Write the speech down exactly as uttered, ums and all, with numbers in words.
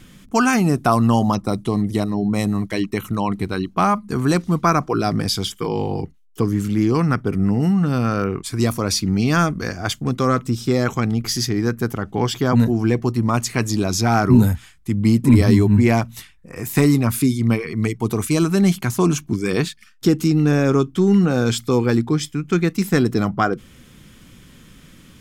Πολλά είναι τα ονόματα των διανοουμένων καλλιτεχνών και τα λοιπά. Βλέπουμε πάρα πολλά μέσα στο το βιβλίο να περνούν σε διάφορα σημεία. Ας πούμε τώρα τυχαία έχω ανοίξει τη σελίδα τετρακόσια, ναι, που βλέπω τη Μάτση Χατζηλαζάρου, ναι, την πίτρια, mm-hmm. η οποία θέλει να φύγει με, με υποτροφία αλλά δεν έχει καθόλου σπουδές και την ρωτούν στο Γαλλικό Ινστιτούτο γιατί θέλετε να πάρετε